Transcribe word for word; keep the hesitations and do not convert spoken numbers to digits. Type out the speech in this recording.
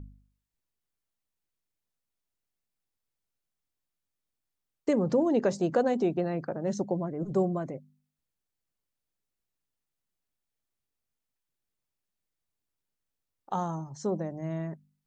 でもどうにかして行かないといけないからね、そこまで、うどんまで。ああ、そうだよね。